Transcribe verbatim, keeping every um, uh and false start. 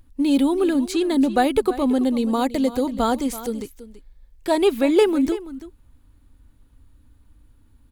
నీ రూములోంచి నన్ను బయటకు పొమ్మన్న నీ మాటలతో బాధేస్తుంది, కానీ వెళ్ళే ముందు